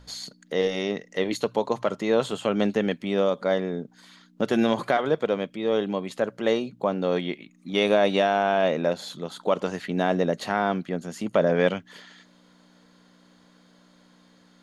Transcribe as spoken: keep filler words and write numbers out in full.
Eh, he visto pocos partidos, usualmente me pido acá el... No tenemos cable, pero me pido el Movistar Play cuando lle- llega ya los, los cuartos de final de la Champions, así, para ver.